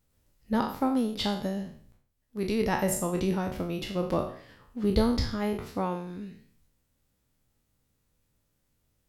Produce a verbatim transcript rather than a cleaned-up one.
not from each other. We do that as well. We do hide from each other, but we don't hide from